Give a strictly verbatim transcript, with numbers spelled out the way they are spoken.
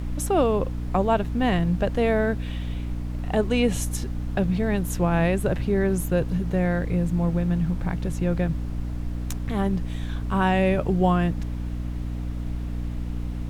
also a lot of men, but they're, at least appearance-wise, appears that there is more women who practice yoga. And I want